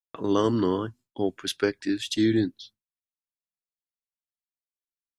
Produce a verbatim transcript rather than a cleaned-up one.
Alumni or prospective students.